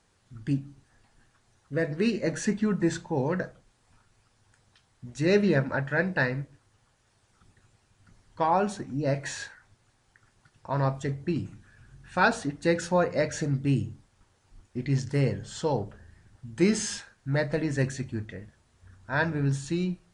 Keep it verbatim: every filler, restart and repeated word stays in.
B. When we execute this code, J V M at runtime calls X on object B. First it checks for X in B. It is there. So this method is executed and we will see